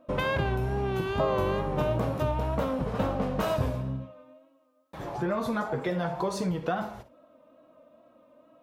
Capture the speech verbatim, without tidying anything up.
Tenemos una pequeña cocinita